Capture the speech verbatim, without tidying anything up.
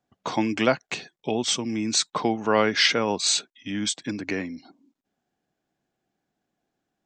Konglak also means cowrie shells used in the game.